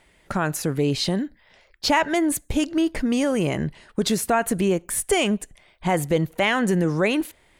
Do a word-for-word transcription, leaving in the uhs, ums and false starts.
Conservation. Chapman's pygmy chameleon, which was thought to be extinct, has been found in the rainforest